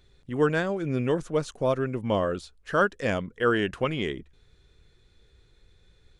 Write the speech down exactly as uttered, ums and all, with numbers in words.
You are now in the northwest quadrant of Mars, Chart M, Area twenty-eight.